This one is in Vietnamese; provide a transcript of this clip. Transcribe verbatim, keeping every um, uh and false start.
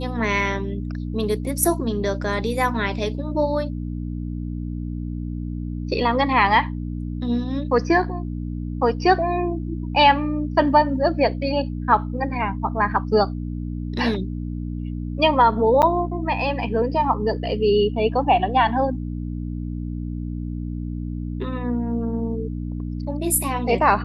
Nhưng mà mình được tiếp xúc, mình được ờ, đi ra ngoài thấy cũng vui. Chị làm ngân hàng á? Ừ. Hồi trước hồi trước em phân vân giữa việc đi học ngân hàng hoặc là học dược, Ừ. nhưng mà bố mẹ em lại hướng cho em học dược tại vì thấy có vẻ nó nhàn hơn. Ừm, không biết sao nhỉ. Thấy bảo